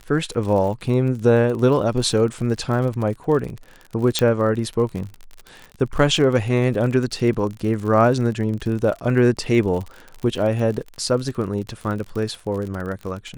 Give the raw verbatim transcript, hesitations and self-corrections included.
First of all came the little episode from the time of my courting, of which I have already spoken. The pressure of a hand under the table gave rise in the dream to the under the table, which I had subsequently to find a place for in my recollection.